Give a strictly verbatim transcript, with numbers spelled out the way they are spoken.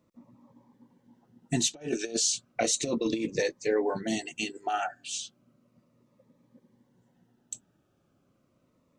In spite of this, I still believe that there were men in Mars.